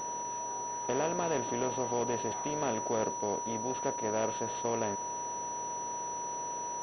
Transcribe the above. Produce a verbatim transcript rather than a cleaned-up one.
El alma del filósofo desestima al cuerpo y busca quedarse sola en